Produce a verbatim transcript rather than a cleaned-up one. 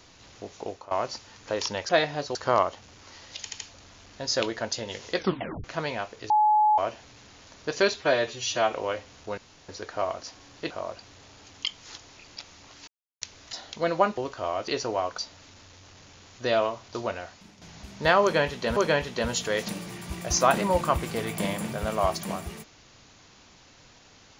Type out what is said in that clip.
all, all cards. Plays the next player has all card. And so we continue. If coming up is card, the first player to shout oi wins the cards. It card. When one of the cards is a wild card, they are the winner. Now we're going to dem we're going to demonstrate a slightly more complicated game than the last one.